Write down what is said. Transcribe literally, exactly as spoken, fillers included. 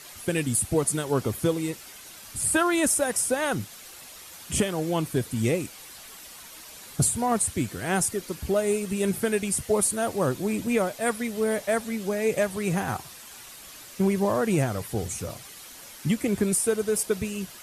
Xfinity Sports Network affiliate, Sirius X M, channel one fifty-eight. A smart speaker. Ask it to play the Xfinity Sports Network. We we are everywhere, every way, every how. And we've already had a full show. You can consider this to be